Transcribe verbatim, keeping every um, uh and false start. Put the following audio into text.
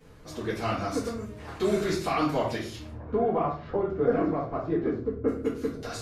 was du getan hast. Du bist verantwortlich. Du warst schuld für das, was passiert ist. Das